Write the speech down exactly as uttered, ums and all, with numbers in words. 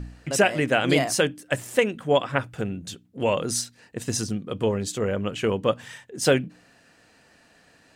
Exactly that. I mean, yeah. so I think what happened was, if this isn't a boring story, I'm not sure, but so